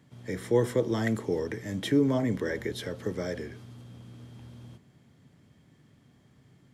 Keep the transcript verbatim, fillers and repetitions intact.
A four foot line cord and two mounting brackets are provided.